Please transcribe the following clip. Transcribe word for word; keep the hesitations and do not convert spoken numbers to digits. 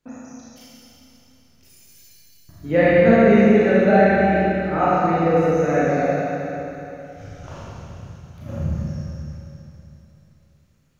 या इतना तेजी में चलता है कि हाथ नहीं चल सकता है इसका।